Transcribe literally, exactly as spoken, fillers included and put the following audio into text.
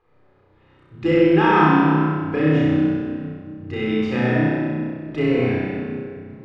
Day nine, Benjamin. Day ten, Dan.